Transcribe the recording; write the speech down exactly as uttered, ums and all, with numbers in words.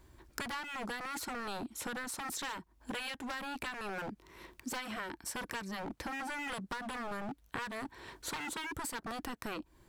गोदान मुगानि समनि सरासनस्रा रैयतवारि गामिमोन, जायहा सोरखारजों थोंजों लोब्बा दंमोन आरो सम सम फोसाबनो थाखाय